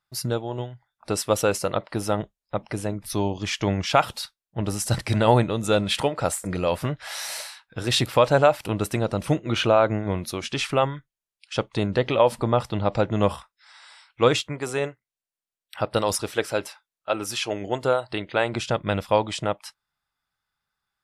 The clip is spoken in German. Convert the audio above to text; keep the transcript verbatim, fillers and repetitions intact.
in der Wohnung. Das Wasser ist dann abgesang- abgesenkt so Richtung Schacht und das ist dann genau in unseren Stromkasten gelaufen. Richtig vorteilhaft und das Ding hat dann Funken geschlagen und so Stichflammen. Ich habe den Deckel aufgemacht und habe halt nur noch Leuchten gesehen. Hab dann aus Reflex halt alle Sicherungen runter, den Kleinen geschnappt, meine Frau geschnappt.